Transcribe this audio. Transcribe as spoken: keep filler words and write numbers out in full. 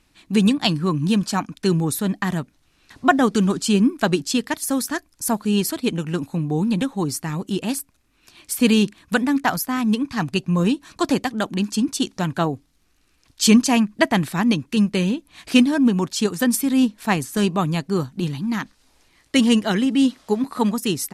vì những ảnh hưởng nghiêm trọng từ mùa xuân Ả Rập. Bắt đầu từ nội chiến và bị chia cắt sâu sắc sau khi xuất hiện lực lượng khủng bố nhà nước Hồi giáo i ét. Syria vẫn đang tạo ra những thảm kịch mới có thể tác động đến chính trị toàn cầu. Chiến tranh đã tàn phá nền kinh tế, khiến hơn mười một triệu dân Syria phải rời bỏ nhà cửa đi lánh nạn. Tình hình ở Libya cũng không có gì